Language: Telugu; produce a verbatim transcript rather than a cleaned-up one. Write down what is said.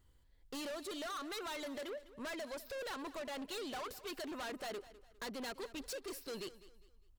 ఈ రోజుల్లో అమ్మే వాళ్ళందరూ వాళ్ళ వస్తువులు అమ్ముకోవడానికి లౌడ్ స్పీకర్లు వాడతారు. అది నాకు పిచ్చెక్కిస్తుంది.